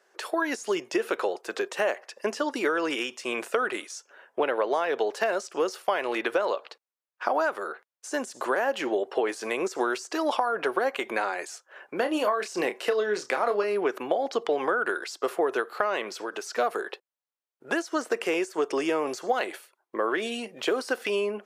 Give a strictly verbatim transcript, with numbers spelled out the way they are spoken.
notoriously difficult to detect until the early eighteen thirties, when a reliable test was finally developed. However, since gradual poisonings were still hard to recognize, many arsenic killers got away with multiple murders before their crimes were discovered. This was the case with Leon's wife, Marie Josephine